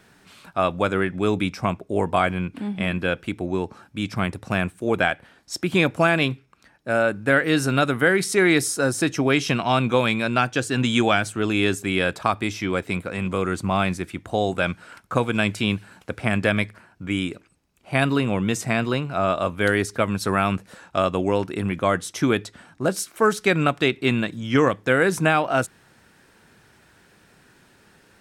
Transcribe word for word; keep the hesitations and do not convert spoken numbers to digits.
Uh, whether it will be Trump or Biden, mm-hmm. and uh, people will be trying to plan for that. Speaking of planning, uh, there is another very serious uh, situation ongoing, uh, not just in the U S, really is the uh, top issue, I think, in voters' minds if you poll them. covid nineteen, the pandemic, the handling or mishandling uh, of various governments around uh, the world in regards to it. Let's first get an update in Europe. There is now a